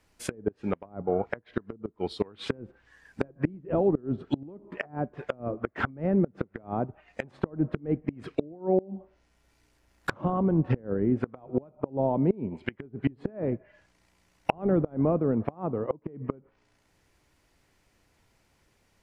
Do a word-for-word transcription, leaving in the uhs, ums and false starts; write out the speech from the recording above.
say this in the Bible, extra biblical source, says that these elders looked at uh, the commandments of God and started to make these oral commentaries about what the law means. Because if you say, honor thy mother and father, okay, but